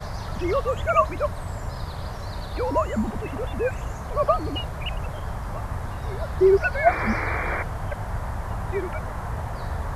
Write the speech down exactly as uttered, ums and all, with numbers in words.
見落としたら美女。今日の山本博史です。この番組やっているかね。やっているかね。